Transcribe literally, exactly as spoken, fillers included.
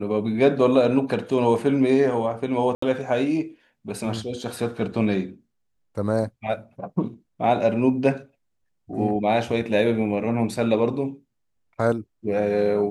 يبقى بجد والله انه كرتون. هو فيلم ايه؟ هو فيلم هو طالع فيه حقيقي، بس مع مم. شويه شخصيات كرتونيه. تمام. مع مع الارنوب ده، مم. ومعاه شويه لعيبه بيمرنهم سله برضه. حلو.